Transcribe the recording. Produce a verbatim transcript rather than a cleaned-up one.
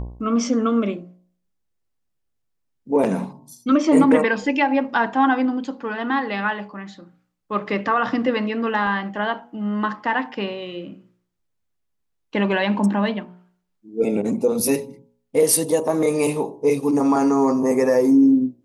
No me sé el nombre. Bueno, No me sé el nombre, pero entonces, sé que había, estaban habiendo muchos problemas legales con eso. Porque estaba la gente vendiendo las entradas más caras que, que lo que lo habían comprado ellos. bueno, entonces eso ya también es, es una mano negra ahí